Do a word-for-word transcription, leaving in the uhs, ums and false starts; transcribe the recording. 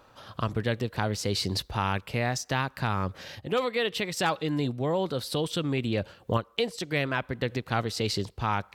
on productive conversations podcast dot com. And don't forget to check us out in the world of social media. We're on Instagram at Productive Conversations Podcast.